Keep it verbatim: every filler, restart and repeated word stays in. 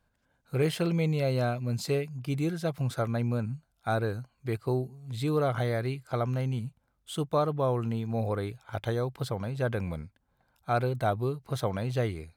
रेसलमेनियाया मोनसे गिदिर जाफुंसारनायमोन आरो बेखौ जिउराहायारि खालामनायनि सुपार बाउलनि महरै हाथाइआव फोसावनाय जादोंमोन आरो दाबो फोसावनाय जायो।